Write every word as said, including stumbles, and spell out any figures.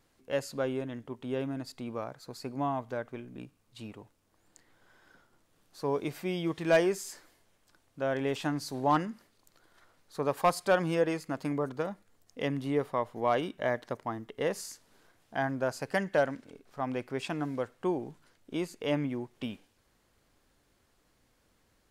S by n into T I minus T bar. So, sigma of that will be zero. So, if we utilize the relations one, so the first term here is nothing but the M G F of y at the point S, and the second term from the equation number two is M U T.